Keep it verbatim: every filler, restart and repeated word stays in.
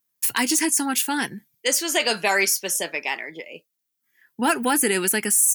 I just had so much fun. This was like a very specific energy. What was it? It was like a